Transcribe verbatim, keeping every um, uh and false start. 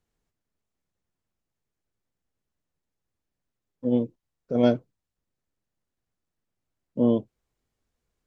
مم. تمام. مم.